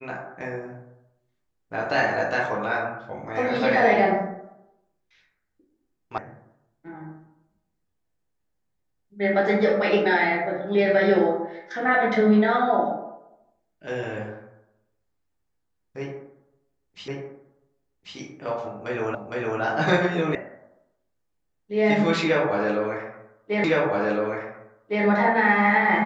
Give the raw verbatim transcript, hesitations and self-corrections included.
น่ะเออแล้วแต่แล้วแต่คนละผมไม่เมื่อกี้คิไม่ค่อยดอะไรกันอ่าเรียนมันจะเยอะไปอีกหน่อยเรียนมาอยู่ข้างหน้าเป็นเทอร์มินอลเออเฮ้ยพี่พี่เออผมไม่รู้ละผมไม่รู้ละไม่รู้เนี่ยเรียนพี่พูดชื่อผมอาจจะรู้ไงเรียนเชื่อผมอาจจะรู้ไงเรียนวัฒนา